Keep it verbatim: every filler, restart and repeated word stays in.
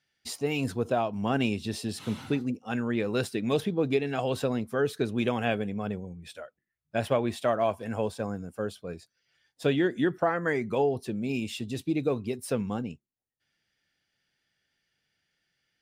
things without money is just is completely unrealistic. Most people get into wholesaling first because we don't have any money when we start. That's why we start off in wholesaling in the first place. So your your primary goal to me should just be to go get some money.